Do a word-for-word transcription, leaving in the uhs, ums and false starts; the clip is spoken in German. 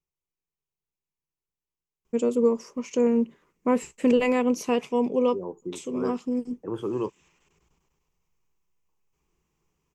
Ich würde da sogar auch vorstellen, mal für einen längeren Zeitraum Urlaub Ja, auf jeden zu Fall. machen. Er muss man nur noch